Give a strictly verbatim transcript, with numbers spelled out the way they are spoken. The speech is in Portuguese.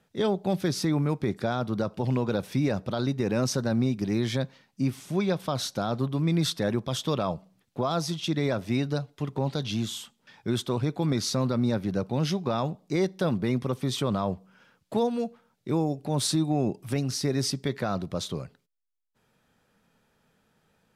Eu confessei o meu pecado da pornografia para a liderança da minha igreja e fui afastado do ministério pastoral. Quase tirei a vida por conta disso. Eu estou recomeçando a minha vida conjugal e também profissional. Como eu consigo vencer esse pecado, pastor?